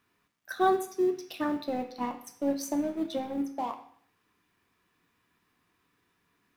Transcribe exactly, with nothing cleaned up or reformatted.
Constant counterattacks forced some of the Germans back.